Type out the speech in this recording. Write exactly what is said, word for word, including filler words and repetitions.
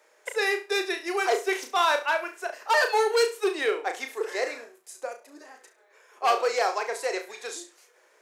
Same digit. You went I, six five. I would say I have more wins than you. I keep forgetting to not do that. Uh, but yeah, like I said, if we just